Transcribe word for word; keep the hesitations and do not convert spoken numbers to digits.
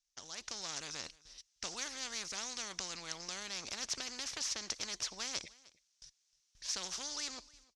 like a lot of it. But we're very vulnerable and we're learning, and it's magnificent in its way. So holy